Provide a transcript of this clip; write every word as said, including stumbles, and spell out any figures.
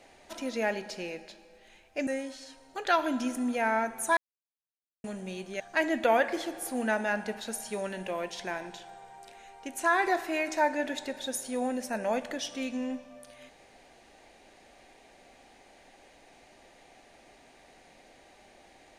die Realität. Und auch in diesem Jahr zeigen und Medien eine deutliche Zunahme an Depressionen in Deutschland. Die Zahl der Fehltage durch Depression ist erneut gestiegen.